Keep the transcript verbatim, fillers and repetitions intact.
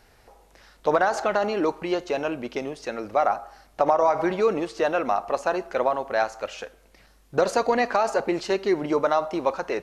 તો બનાસકાંઠાની લોકપ્રિય ચેનલ બીકે news channel દ્વારા તમારો આ વિડીયો ન્યૂઝ ચેનલમાં પ્રસારિત કરવાનો પ્રયાસ કરશે। દર્શકોને ખાસ અપીલ છે કે વિડીયો બનાવતી વખતે